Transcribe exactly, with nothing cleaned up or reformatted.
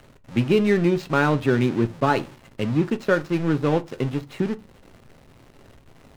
Begin your new smile journey with Bite, and you could start seeing results in just two to